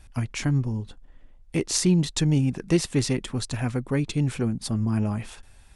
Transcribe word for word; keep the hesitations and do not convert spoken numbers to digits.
I trembled. It seemed to me that this visit was to have a great influence on my life.